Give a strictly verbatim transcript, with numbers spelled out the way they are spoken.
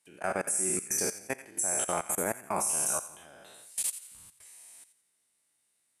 und Arbeitsweg ist der perfekte Zeitraum für einen Auslandsaufenthalt.